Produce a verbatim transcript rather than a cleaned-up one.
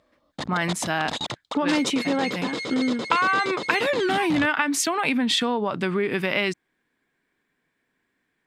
mindset. What made you feel everything. like that? Mm. Um, I don't know, you know, I'm still not even sure what the root of it is.